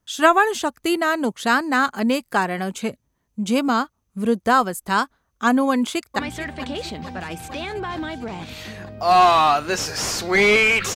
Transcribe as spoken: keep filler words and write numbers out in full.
શ્રવણશક્તિના નુકસાનના અનેક કારણો છે, જેમાં વૃદ્ધાવસ્થા, આનુવંશિકતા. My certification, but I stand by my bread. Oh, this is sweet.